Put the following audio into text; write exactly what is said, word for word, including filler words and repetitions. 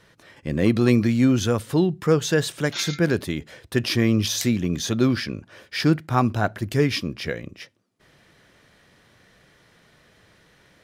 enabling the user full process flexibility to change sealing solution should pump application change.